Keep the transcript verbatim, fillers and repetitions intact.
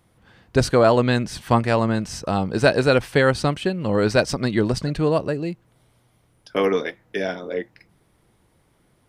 disco elements, funk elements. Um, is that is that a fair assumption, or is that something that you're listening to a lot lately? Totally, yeah. Like